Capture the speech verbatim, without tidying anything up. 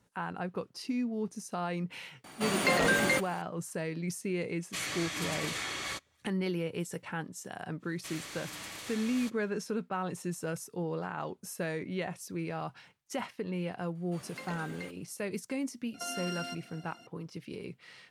And I've got two water sign little girls as well. So Lucia is a Scorpio and Nilia is a Cancer, and Bruce is the, the Libra that sort of balances us all out. So yes, we are definitely a water family. So it's going to be so lovely from that point of view.